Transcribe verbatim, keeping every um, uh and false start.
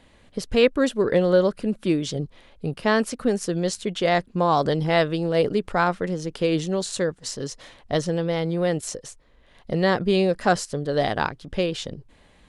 His papers were in a little confusion, in consequence of Mister Jack Maldon having lately proffered his occasional services as an amanuensis, and not being accustomed to that occupation.